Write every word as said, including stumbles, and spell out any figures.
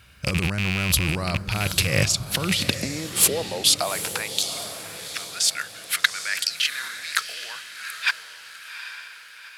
of the Random Realms with Rob podcast. First and foremost, I'd like to thank you, the listener, for coming back each and every week or